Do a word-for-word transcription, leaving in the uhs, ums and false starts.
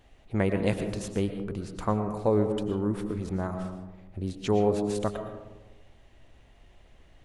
He made an effort to speak, but his tongue clove to the roof of his mouth, and his jaws stuck